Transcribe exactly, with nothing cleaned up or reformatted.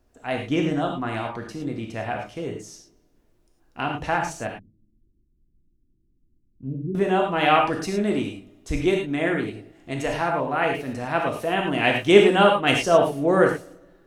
I've given up my opportunity to have kids. I'm past that. I've given up my opportunity to get married and to have a life and to have a family. I've given up my self-worth